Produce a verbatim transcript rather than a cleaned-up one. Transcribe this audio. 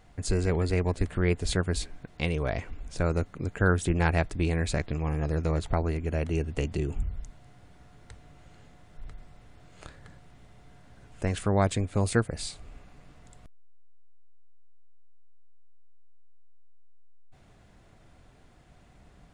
it says it was able to create the surface anyway. So the, the curves do not have to be intersecting one another, though it's probably a good idea that they do. Thanks for watching Fill Surface.